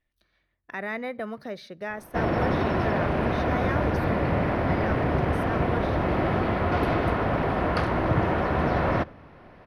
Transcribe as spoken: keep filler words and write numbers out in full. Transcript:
A ranar da muka shiga sabuwar shekara mun sha yawo saboda ganin alamomin sabuwar shekara.